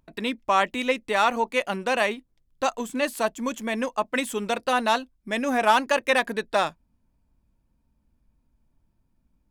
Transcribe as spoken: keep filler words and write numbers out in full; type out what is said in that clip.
ਪਤਨੀ ਪਾਰਟੀ ਲਈ ਤਿਆਰ ਹੋ ਕੇ ਅੰਦਰ ਆਈ ਤਾਂ ਉਸਨੇ ਸੱਚਮੁੱਚ ਮੈਨੂੰ ਆਪਣੀ ਸੁੰਦਰਤਾ ਨਾਲ ਮੈਨੂੰ ਹੈਰਾਨ ਕਰਕੇ ਰੱਖ ਦਿੱਤਾ।